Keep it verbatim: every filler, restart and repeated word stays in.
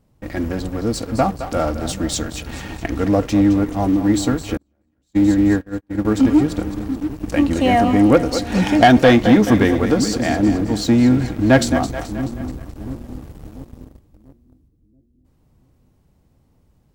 and visit with us about uh, this research. And good luck to you on the research. Senior year at the University mm-hmm. of Houston. Thank, thank you again you. for being with us. Thank and thank you for being with us, and we will see you next month.